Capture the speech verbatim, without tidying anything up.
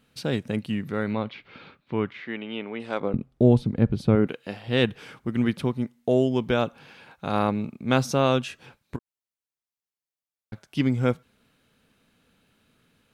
Say thank you very much for tuning in. We have an awesome episode ahead. We're going to be talking all about um, massage, giving her